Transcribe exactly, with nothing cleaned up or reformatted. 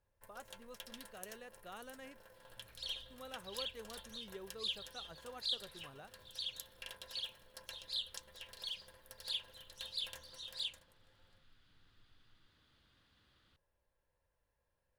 पाच दिवस तुम्ही कार्यालयात का आला नाहीत? तुम्हाला हवं तेव्हा तुम्ही येऊ जाऊ शकता असं वाटतं का तुम्हाला?